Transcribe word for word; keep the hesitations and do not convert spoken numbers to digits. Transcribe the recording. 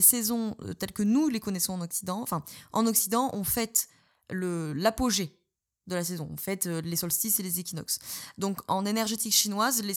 saisons euh, telles que nous les connaissons en Occident, enfin, en Occident, on fête le, l'apogée de la saison. On fête euh, les solstices et les équinoxes. Donc, en énergétique chinoise, les,